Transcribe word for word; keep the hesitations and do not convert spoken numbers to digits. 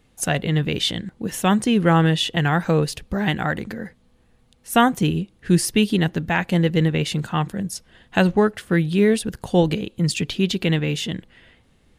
Side Innovation with Santi Ramesh and our host, Brian Ardinger. Santi, who's speaking at the Back End of Innovation conference, has worked for years with Colgate in strategic innovation,